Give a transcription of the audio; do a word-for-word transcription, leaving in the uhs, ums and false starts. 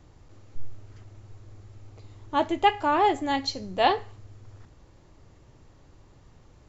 а ты такая значит да